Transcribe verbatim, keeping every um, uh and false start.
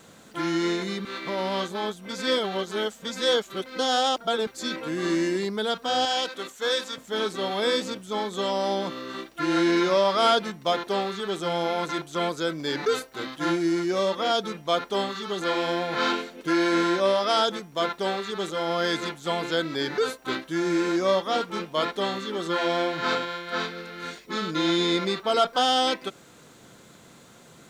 faisait flottant par les petits tu mais la pâte faisait faisons et zibzonzon tu auras du bâton zibzon zibzon zen buste tu auras du bâton zibzon tu auras du bâton zibzon et zibzon zen buste tu auras du bâton zibzon il n'y mit pas la pâte